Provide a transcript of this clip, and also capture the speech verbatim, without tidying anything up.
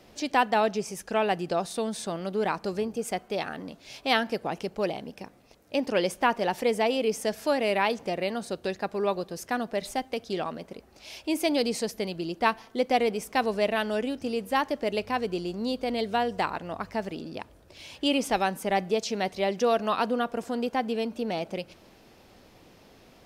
Città da oggi si scrolla di dosso un sonno durato ventisette anni e anche qualche polemica. Entro l'estate la Fresa Iris forerà il terreno sotto il capoluogo toscano per sette chilometri. In segno di sostenibilità, le terre di scavo verranno riutilizzate per le cave di lignite nel Val d'Arno, a Cavriglia. Iris avanzerà dieci metri al giorno ad una profondità di venti metri.